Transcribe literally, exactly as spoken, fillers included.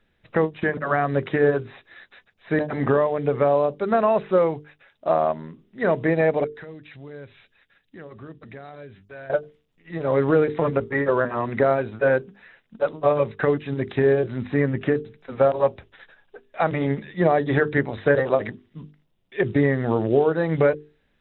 coaching around the kids, seeing them grow and develop, and then also, um, you know, being able to coach with, you know, a group of guys that, you know, are really fun to be around, guys that that love coaching the kids and seeing the kids develop. I mean, you know, you hear people say, like, it being rewarding, but